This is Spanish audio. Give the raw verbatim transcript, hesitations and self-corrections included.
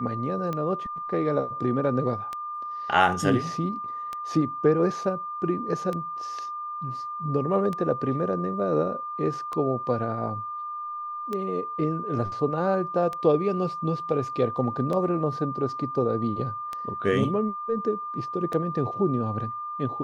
mañana en la noche caiga la primera nevada. Ah, ¿en Y serio? sí, sí, pero esa, pri- esa s- s- normalmente la primera nevada es como para eh, en la zona alta, todavía no es, no es para esquiar, como que no abren los centros de esquí todavía. Ok. Normalmente, históricamente en junio abren. En